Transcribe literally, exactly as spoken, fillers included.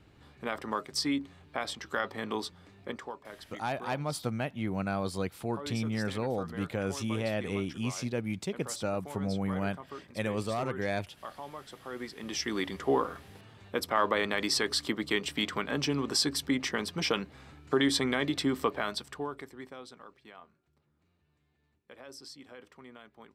an aftermarket seat, passenger grab handles, and Torpex. I, I must have met you when I was like fourteen years old, because he had a E C W ticket stub from when we went, and it was autographed. Our hallmarks of Harley's industry-leading tourer. It's powered by a ninety-six cubic inch V twin engine with a six-speed transmission, producing ninety-two foot-pounds of torque at three thousand R P M. It has a seat height of twenty-nine point